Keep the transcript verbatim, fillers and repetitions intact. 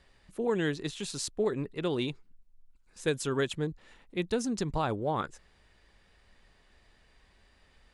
"Foreigners is just a sport in Italy," said Sir Richmond. "It doesn't imply want."